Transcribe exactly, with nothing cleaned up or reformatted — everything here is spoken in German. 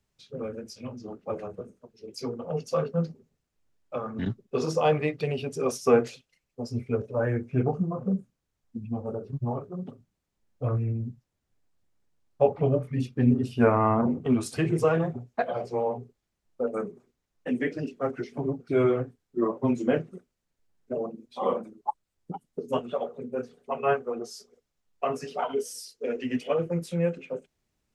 jetzt in unserer Konversation aufzeichnet. Ähm, mhm. Das ist ein Weg, den ich jetzt erst seit, weiß nicht, vielleicht drei, vier Wochen mache. Ich mache relativ neu. Ähm, hauptberuflich bin ich ja Industriedesigner, also äh, entwickle ich praktisch Produkte für Konsumenten. Und ähm, das mache ich auch komplett online, weil das an sich alles äh, digital funktioniert. Ich habe